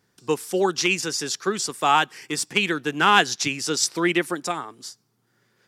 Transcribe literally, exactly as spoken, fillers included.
before Jesus is crucified is Peter denies Jesus three different times.